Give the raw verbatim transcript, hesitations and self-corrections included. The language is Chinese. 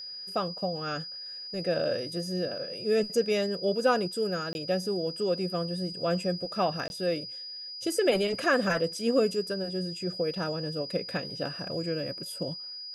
放空啊。那个就是、呃、因为这边我不知道你住哪里，但是我住的地方就是完全不靠海，所以其实每年看海的机会就真的就是去回台湾的时候可以看一下海，我觉得也不错。